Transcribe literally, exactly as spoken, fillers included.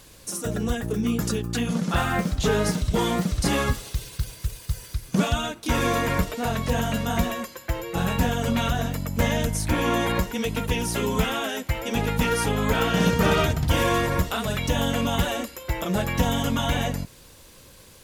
There's nothing left for me to do. I just want to rock you like dynamite, like dynamite. Let's groove. You make it feel so right. You make it feel so right. Rock you. I'm like dynamite. I'm like dynamite.